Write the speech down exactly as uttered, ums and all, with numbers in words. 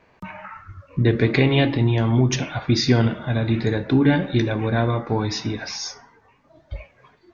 De pequeña tenía mucha afición a la literatura y elaboraba poesías.